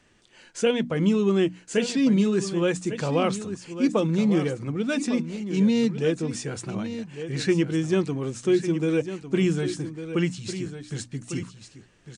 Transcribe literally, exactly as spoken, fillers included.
Сами помилованные сочли милость власти коварством и, по мнению ряда наблюдателей, имеют для этого все основания. Решение президента может стоить им даже призрачных политических перспектив.